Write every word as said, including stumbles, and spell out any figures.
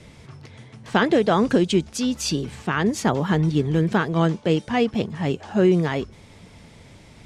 反對黨拒絕支持反仇恨言論法案，被批評係虛偽。